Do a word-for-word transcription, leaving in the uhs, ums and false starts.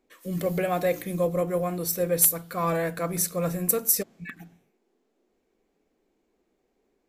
un problema tecnico proprio quando stai per staccare, capisco la sensazione.